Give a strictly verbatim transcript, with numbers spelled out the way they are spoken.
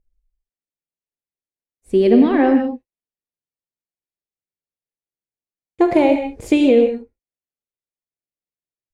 See you tomorrow. Okay, see you.